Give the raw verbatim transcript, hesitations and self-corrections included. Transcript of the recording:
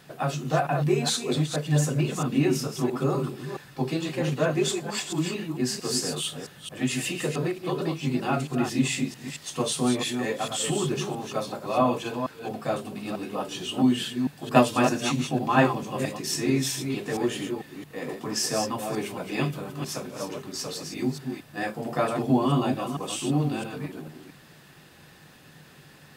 ajudar a, des... a gente está aqui nessa mesma mesa, trocando, porque a gente quer ajudar a desconstruir esse processo. A gente fica também totalmente indignado quando existem situações é, absurdas, como o caso da Cláudia, como o caso do menino Eduardo Jesus, o caso mais antigo como o Maicon, de noventa e seis, que até hoje é, o policial não foi a julgamento, né, o policial militar ou policial civil, né, como o caso do Juan, lá em Nova Iguaçu, né, também do